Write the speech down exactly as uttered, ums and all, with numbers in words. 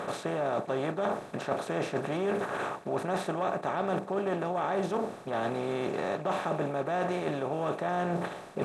شخصية طيبة من شخصية شرير، وفي نفس الوقت عمل كل اللي هو عايزه، يعني ضحى بالمبادئ اللي هو كان